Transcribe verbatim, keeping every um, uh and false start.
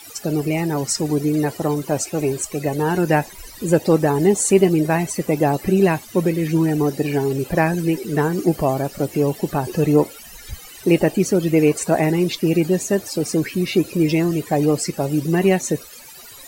ustanovljena Osvobodilna fronta slovenskega naroda, zato danes, sedemindvajsetega aprila, obeležujemo državni praznik dan upora proti okupatorju. Leta tisoč devetsto enainštirideset so se v hiši književnika Josipa Vidmarja